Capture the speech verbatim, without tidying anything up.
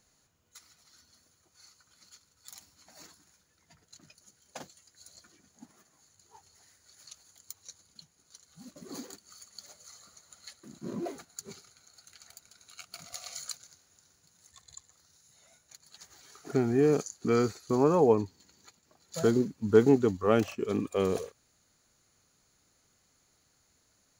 And here there's another one, begging, begging the branch and uh,